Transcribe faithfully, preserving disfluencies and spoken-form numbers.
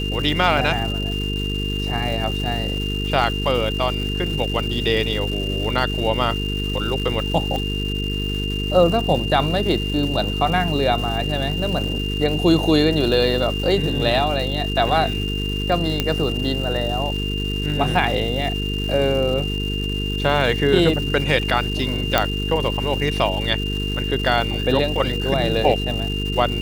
โหดีมากเลยนะใช่ครับใช่ฉากเปิดตอนขึ้นบกวันดีเดย์นี่โอ้โหน่ากลัวมากขนลุกไปหมดเออถ้าผมจำไม่ผิดคือเหมือนเขานั่งเรือมาใช่ไหมแล้วเหมือนยังคุยคุยกันอยู่เลยแบบเอ้ยถึงแล้วอะไรเงี้ยแต่ว่าก็มีกระสุนบินมาแล้วมาไข่อย่างเงี้ยเออใช่คือมันเป็นเหตุการณ์จริงจากช่วงสงครามโลกที่สองไงมันคือการยกพลขึ้นบกใช่ไหมวัน